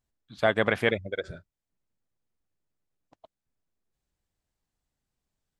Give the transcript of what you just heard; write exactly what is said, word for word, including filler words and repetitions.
O sea, ¿qué prefieres entre esas?